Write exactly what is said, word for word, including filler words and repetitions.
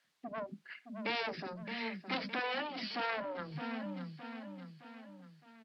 Eso, te estoy avisando.